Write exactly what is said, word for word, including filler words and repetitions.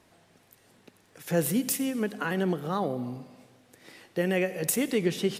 versieht sie mit einem Raum. Denn er erzählt die Geschichte